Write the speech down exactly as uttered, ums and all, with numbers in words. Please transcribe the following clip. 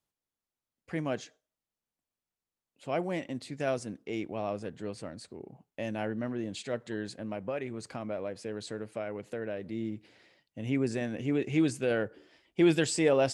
pretty much. So I went in two thousand eight while I was at drill sergeant school. And I remember the instructors and my buddy who was combat lifesaver certified with third I D. And he was in, he was, he was their, he was their C L S